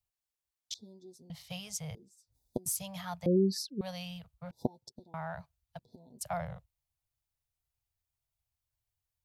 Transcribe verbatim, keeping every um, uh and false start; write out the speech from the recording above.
changes in the phases and seeing how those really reflect in our appearance, our